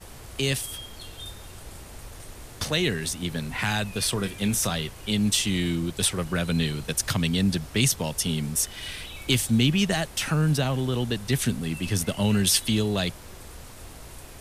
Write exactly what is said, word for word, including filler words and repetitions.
if players even had the sort of insight into the sort of revenue that's coming into baseball teams, if maybe that turns out a little bit differently because the owners feel like